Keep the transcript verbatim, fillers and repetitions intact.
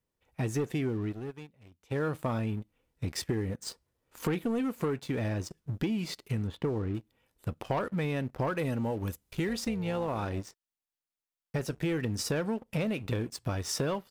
as if he were reliving a terrifying experience. Frequently referred to as Beast in the story, the part man, part animal with piercing yellow eyes has appeared in several anecdotes by self